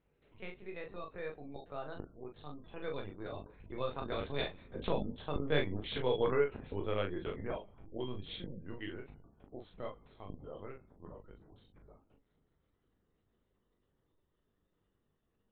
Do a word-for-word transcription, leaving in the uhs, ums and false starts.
케이티비 네트워크의 공모가는 오천팔백 원이고요. 이번 상장을 통해 총 천백육십억 원을 조달할 예정이며 오는 십육 일 코스닥 상장을 눈앞에 두고 있습니다.